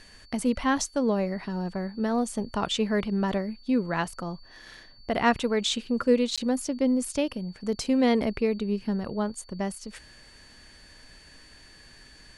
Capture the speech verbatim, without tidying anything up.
As he passed the lawyer, however, Millicent thought she heard him mutter, "You rascal," but afterwards she concluded she must have been mistaken, for the two men appeared to become at once the best of friends.